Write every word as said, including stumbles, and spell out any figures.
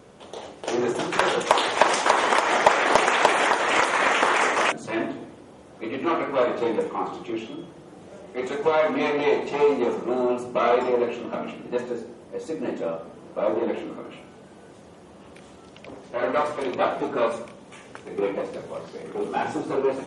Consent. It did not require a change of constitution. It required merely a change of rules by the Election Commission, just as a signature by the Election Commission. Paradoxically, that took us the greatest effort. It was massive service.